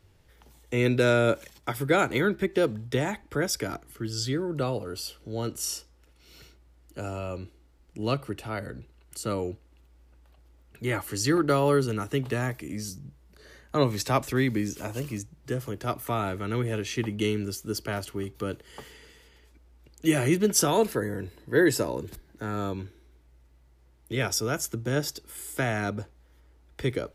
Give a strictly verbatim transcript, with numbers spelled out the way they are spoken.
And uh, I forgot, Aaron picked up Dak Prescott for zero dollars once um, Luck retired. So, yeah, for zero dollars, and I think Dak, he's, I don't know if he's top three, but he's, I think he's definitely top five. I know he had a shitty game this, this past week, but yeah, he's been solid for Aaron. Very solid. Um, yeah, so that's the best fab pickup.